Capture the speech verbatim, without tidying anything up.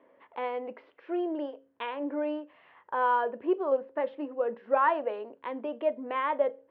and extremely angry. Uh, the people, especially who are driving, and they get mad at